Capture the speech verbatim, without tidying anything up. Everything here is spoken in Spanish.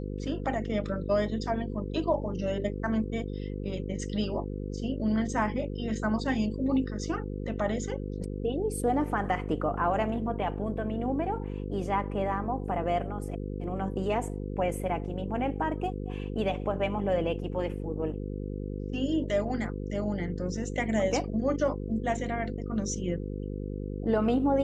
¿sí? Para que de pronto ellos hablen contigo o yo directamente eh, te escribo, ¿sí? Un mensaje y estamos ahí en comunicación, ¿te parece? Sí, suena fantástico. Ahora mismo te apunto mi número y ya quedamos para vernos en unos días, puede ser aquí mismo en el parque, y después vemos lo del equipo de fútbol. Sí, de una, de una. Entonces te agradezco ¿Okay? mucho, un placer haberte conocido. Lo mismo